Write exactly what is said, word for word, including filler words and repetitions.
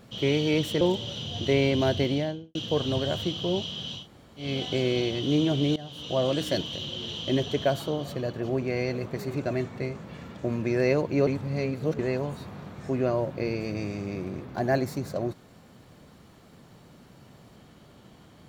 que es el de material pornográfico eh, eh, niños, niñas o adolescentes. En este caso se le atribuye a él específicamente un video y hoy hay dos videos cuyo eh, análisis aún